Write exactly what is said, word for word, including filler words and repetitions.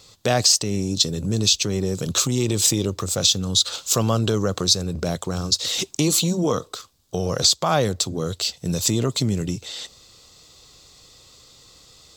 backstage and administrative and creative theater professionals from underrepresented backgrounds. If you work or aspire to work in the theater community,